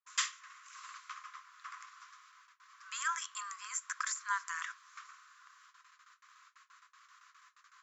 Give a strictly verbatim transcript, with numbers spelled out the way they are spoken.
Белый инвест Краснодар.